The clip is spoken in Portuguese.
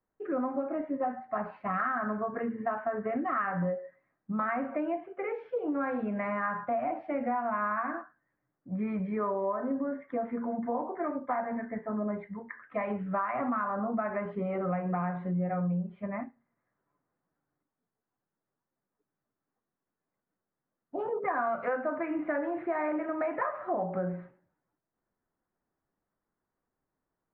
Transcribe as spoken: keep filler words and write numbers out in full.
eu não vou precisar despachar, não vou precisar fazer nada. Mas tem esse trechinho aí, né? Até chegar lá de, de ônibus, que eu fico um pouco preocupada com a questão do notebook, porque aí vai a mala no bagageiro lá embaixo, geralmente, né? Então, eu tô pensando em enfiar ele no meio das roupas.